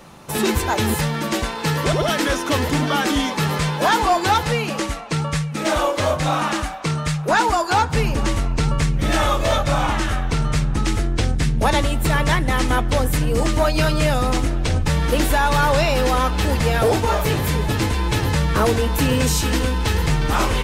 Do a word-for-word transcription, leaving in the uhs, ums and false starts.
Sweetheart. When this come to body, where will go be? No go back. Where will go be? No go back. When I need Tanana, my pussy, upo nyonyo. Things are our way, wakuya, upo titi. I need tishi.